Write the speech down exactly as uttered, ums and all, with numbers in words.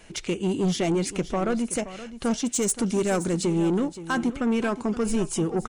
i inženjerske porodice, Tošić je studirao građevinu, a diplomirao kompoziciju u